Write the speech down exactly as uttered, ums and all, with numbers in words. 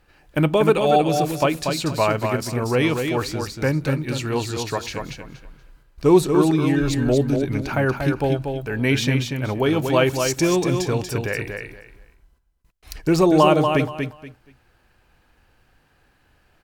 And above it all was a fight to survive against an array of forces bent on Israel's destruction. Those early years molded an entire people, their nation, and a way of life still until today. There's a lot of big...